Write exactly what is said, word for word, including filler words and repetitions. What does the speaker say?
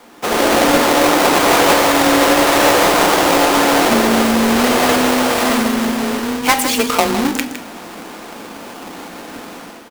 Herzlich willkommen